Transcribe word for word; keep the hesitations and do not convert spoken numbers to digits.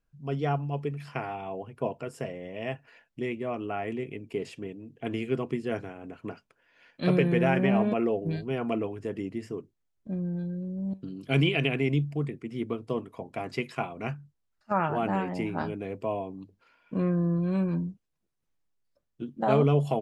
มายำเอาเป็นข่าวให้ก่อกระแสเรียกยอดไลค์เรียก engagement อันนี้ก็ต้องพิจารณาหนักๆอืถ้าเป็นไปได้ไม่เอามาลงไม่มเอามาลงจะดีที่สุดอือืมมอันนี้อันนี้อันนี้นี่พูดถึงพิธีเบื้องต้นของการเช็คข่าวนะค่ะได้ว่าอันไหนจริงค่ะอันไหนปลอมอืมแล้วแล้วแล้วของ